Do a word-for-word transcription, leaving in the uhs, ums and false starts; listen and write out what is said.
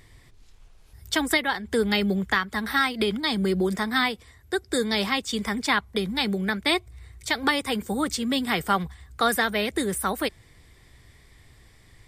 Trong giai đoạn từ ngày tám tháng hai đến ngày mười bốn tháng hai, tức từ ngày hai mươi chín tháng Chạp đến ngày năm Tết, chặng bay thành phố Hồ Chí Minh - Hải Phòng có giá vé từ sáu